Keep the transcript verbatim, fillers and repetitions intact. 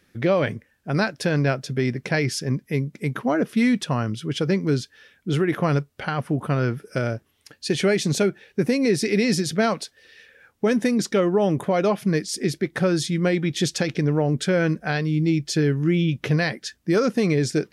going. And that turned out to be the case in, in, in quite a few times, which I think was was really quite a powerful kind of uh, situation. So the thing is, it is, it's about when things go wrong, quite often it's, it's because you may be just taking the wrong turn and you need to reconnect. The other thing is that